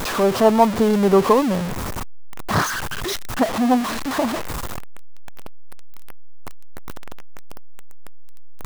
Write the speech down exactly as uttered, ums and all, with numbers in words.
Il faudrait clairement payer mes locaux, mais...